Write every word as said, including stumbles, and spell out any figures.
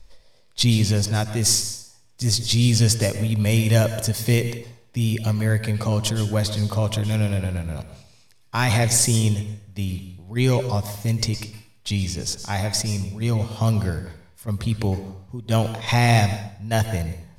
Jesus, not this this Jesus that we made up to fit the American culture, Western culture. No, no, no, no, no, no. I have seen the real, authentic Jesus. I have seen real hunger from people who don't have nothing,